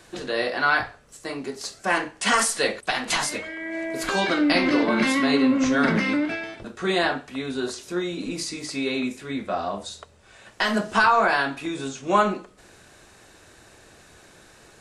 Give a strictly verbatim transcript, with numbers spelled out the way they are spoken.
today, and I think it's fantastic. Fantastic. It's called an Engel, and it's made in Germany. The preamp uses three E C C eighty-three valves, and the power amp uses one